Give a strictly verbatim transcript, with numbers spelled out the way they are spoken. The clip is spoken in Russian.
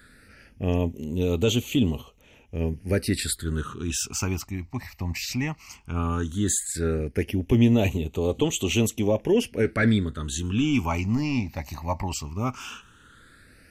Даже в фильмах в отечественных, из советской эпохи в том числе, есть такие упоминания то о том, что женский вопрос, помимо там земли, войны, таких вопросов, да,